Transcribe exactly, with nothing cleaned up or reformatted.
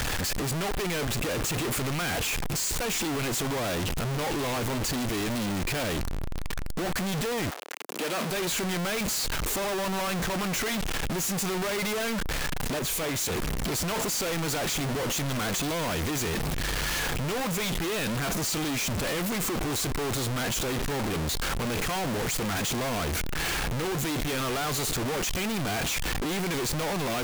is not being able to get a ticket for the match, especially when it's away and not live on T V in the U K. What can you do? Get updates from your mates, follow online commentary, listen to the radio? Let's face it, it's not the same as actually watching the match live, is it? NordVPN have the solution to every football supporter's matchday problems when they can't watch the match live. NordVPN allows us to watch any match, even if it's not on live